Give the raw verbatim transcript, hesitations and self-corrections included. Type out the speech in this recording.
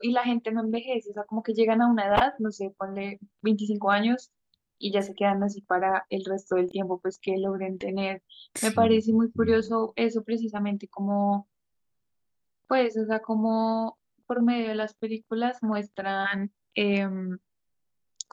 y la gente no envejece, o sea, como que llegan a una edad, no sé, ponle veinticinco años y ya se quedan así para el resto del tiempo, pues que logren tener. Me Sí, parece muy curioso eso precisamente como, pues, o sea, como por medio de las películas muestran em,